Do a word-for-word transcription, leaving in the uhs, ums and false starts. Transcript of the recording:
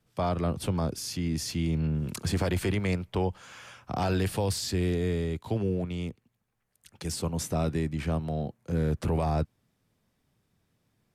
parla, insomma si, si, si fa riferimento alle fosse comuni che sono state, diciamo, eh, trovate